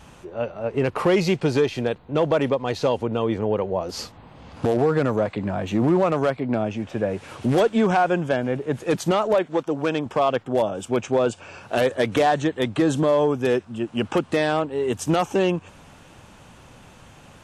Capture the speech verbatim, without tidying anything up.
uh, in a crazy position that nobody but myself would know even what it was. Well, we're going to recognize you. We want to recognize you today. What you have invented, it's, it's not like what the winning product was, which was a, a gadget, a gizmo that you, you put down. It's nothing